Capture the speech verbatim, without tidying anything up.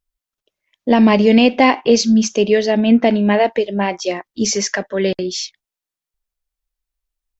La marioneta és misteriosament animada per màgia i s'escapoleix.